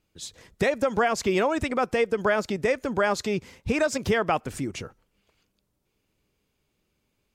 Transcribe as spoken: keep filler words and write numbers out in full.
Dave Dombrowski, you know anything about Dave Dombrowski? Dave Dombrowski, he doesn't care about the future.